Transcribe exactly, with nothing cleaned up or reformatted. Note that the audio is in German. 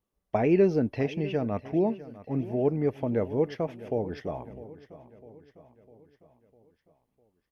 Beide sind technischer Natur und wurden mir von der Wirtschaft vorgeschlagen.